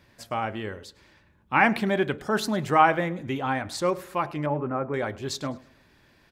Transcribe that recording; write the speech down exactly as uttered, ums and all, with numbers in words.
five years. I am committed to personally driving the I am so fucking old and ugly, I just don't